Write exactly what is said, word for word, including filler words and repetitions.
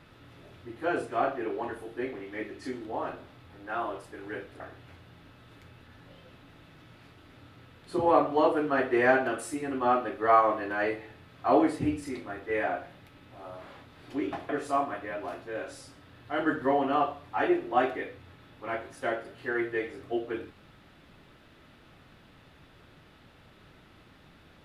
Because God did a wonderful thing when he made the two one, and now it's been ripped apart. So I'm loving my dad, and I'm seeing him on the ground, and I, I always hate seeing my dad. Uh, we never saw my dad like this. I remember growing up, I didn't like it when I could start to carry things and open